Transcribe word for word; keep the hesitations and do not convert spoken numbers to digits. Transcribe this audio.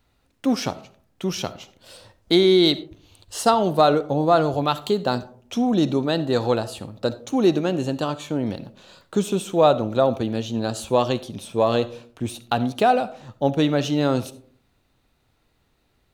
Tout change, tout change. Et ça, on va le, on va le remarquer dans tous les domaines des relations, dans tous les domaines des interactions humaines. Que ce soit, donc là, on peut imaginer la soirée qui est une soirée plus amicale. On peut imaginer un